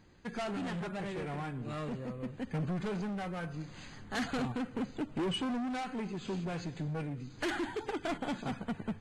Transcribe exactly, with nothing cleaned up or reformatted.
کمپیوټر زنده‌باد دي یو څو نمونه اخلي چې څوک داسې ټیونر دي